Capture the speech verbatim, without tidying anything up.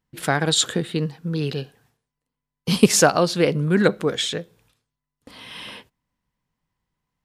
die Pfarrersköchin Mehl. Ich sah aus wie ein Müllerbursche.